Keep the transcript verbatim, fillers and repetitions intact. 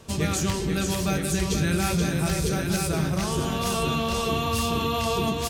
یک جمله بود ذکر لب حضرت زهرا